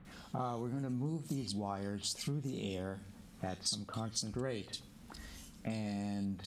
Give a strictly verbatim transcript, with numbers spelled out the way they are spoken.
Uh, we're going to move these wires through the air at some constant rate. And